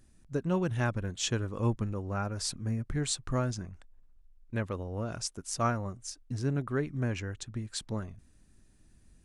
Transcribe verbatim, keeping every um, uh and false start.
That no inhabitant should have opened a lattice may appear surprising. Nevertheless, that silence is in a great measure to be explained.